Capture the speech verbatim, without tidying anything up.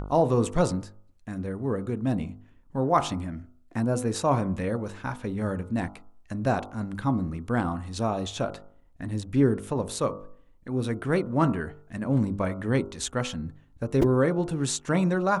All those present, and there were a good many, were watching him, and as they saw him there with half a yard of neck, and that uncommonly brown, his eyes shut, and his beard full of soap, it was a great wonder, and only by great discretion, that they were able to restrain their laughter.